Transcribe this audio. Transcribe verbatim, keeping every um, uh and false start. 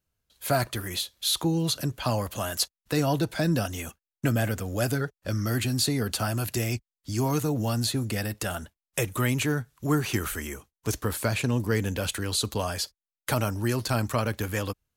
Factories, schools, and power plants, they all depend on you. No matter the weather, emergency, or time of day, you're the ones who get it done. At Grainger, we're here for you with professional-grade industrial supplies. Count on real-time product availability.